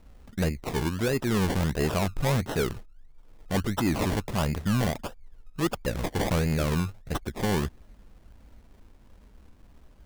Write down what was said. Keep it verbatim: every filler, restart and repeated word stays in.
Make cold radios on data pointer, and produces a kind of mock, which therefore known as the core.